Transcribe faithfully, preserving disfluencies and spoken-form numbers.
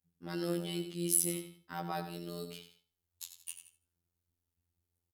mana onye nke ise agbaghị n'oge.